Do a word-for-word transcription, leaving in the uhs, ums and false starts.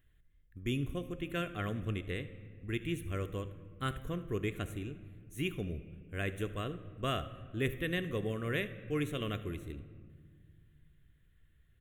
বিংশ শতিকাৰ আৰম্ভণিতে ব্ৰিটিছ ভাৰতত আঠখন প্ৰদেশ আছিল যিসমূহ ৰাজ্যপাল বা লেফটেনেণ্ট গভৰ্ণৰে পৰিচালনা কৰিছিল।